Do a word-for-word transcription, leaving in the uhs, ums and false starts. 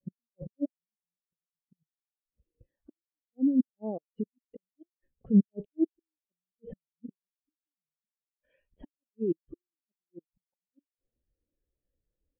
하면서 죽을 때는 근처 차라리